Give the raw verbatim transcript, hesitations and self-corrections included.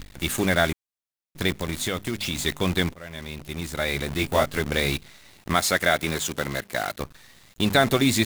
I funerali di tre poliziotti uccisi contemporaneamente in Israele dei quattro ebrei massacrati nel supermercato. Intanto l'ISIS